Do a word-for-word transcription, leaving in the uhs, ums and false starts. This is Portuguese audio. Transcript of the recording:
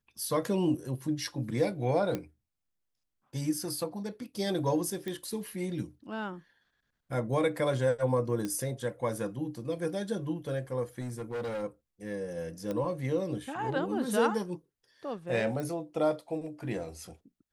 Só que eu, não- eu fui descobrir agora que isso é só quando é pequeno, igual você fez com seu filho. Ah, Agora que ela já é uma adolescente, já quase adulta, na verdade adulta, né? Que ela fez agora é, dezenove anos, eu, caramba, mas já? ainda. Tô É, velha. mas eu trato como criança.